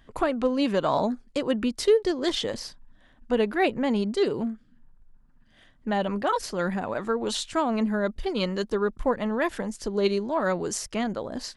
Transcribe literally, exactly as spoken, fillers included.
quite believe it all. It would be too delicious, but a great many do. Madame Goesler, however, was strong in her opinion that the report in reference to Lady Laura was scandalous.